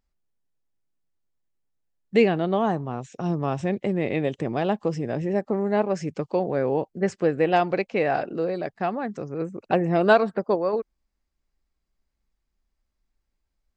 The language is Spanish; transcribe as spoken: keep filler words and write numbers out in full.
Diga, no, no, además, además en, en, e- en el tema de la cocina, si sea con un arrocito con huevo, después del hambre que da lo de la cama, entonces, así sea un arrocito con huevo,